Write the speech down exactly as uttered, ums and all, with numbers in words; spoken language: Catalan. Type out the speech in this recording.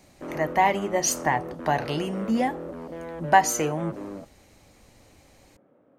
Secretari d'Estat per l'Índia va ser un